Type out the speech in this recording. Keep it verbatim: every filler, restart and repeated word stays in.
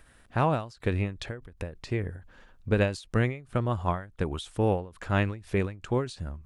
How else could he interpret that tear but as springing from a heart that was full of kindly feeling towards him?